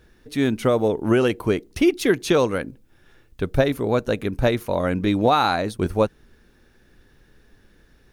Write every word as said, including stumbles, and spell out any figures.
Get you in trouble really quick. Teach your children to pay for what they can pay for and be wise with what